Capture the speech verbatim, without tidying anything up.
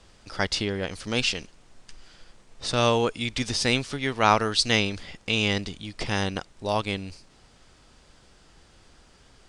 criteria information. So you do the same for your router's name, and you can log in